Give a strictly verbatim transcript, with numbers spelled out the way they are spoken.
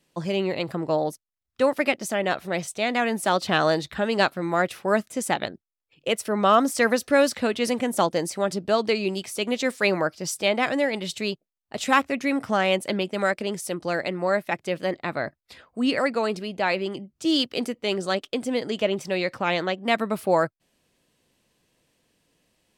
hitting your income goals, don't forget to sign up for my Stand Out and Sell Challenge coming up from March fourth to seventh. It's for moms, service pros, coaches, and consultants who want to build their unique signature framework to stand out in their industry, attract their dream clients, and make their marketing simpler and more effective than ever. We are going to be diving deep into things like intimately getting to know your client like never before,